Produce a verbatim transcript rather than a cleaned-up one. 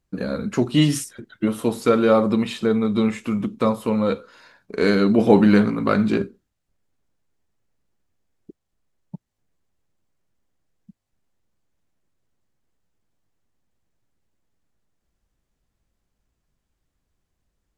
Yani çok iyi hissettiriyor sosyal yardım işlerine dönüştürdükten sonra e, bu hobilerini bence.